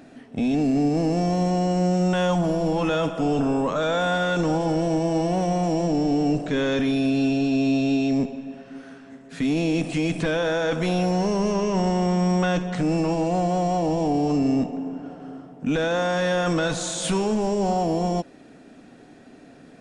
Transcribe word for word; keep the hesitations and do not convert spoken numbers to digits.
إنه لقرآن كريم في كتاب مكنون لا يمسه